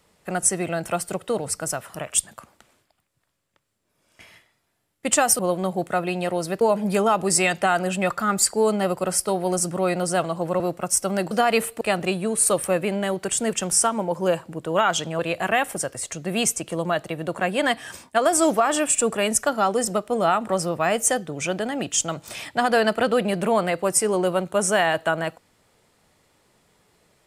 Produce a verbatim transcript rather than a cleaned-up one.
на цивільну інфраструктуру, сказав речник. Під час головного управління розвідки Єлабузі та Нижньокамську не використовували зброю іноземного, виробив представник ударів. Поки Андрій Юсов, він не уточнив, чим саме могли бути уражені орі РФ за тисячу двісті кілометрів від України, але зауважив, що українська галузь БПЛА розвивається дуже динамічно. Нагадаю, напередодні дрони поцілили в ен пе зет та не